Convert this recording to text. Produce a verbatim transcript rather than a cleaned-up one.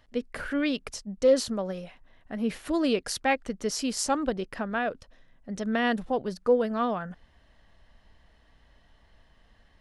They creaked dismally, and he fully expected to see somebody come out and demand what was going on.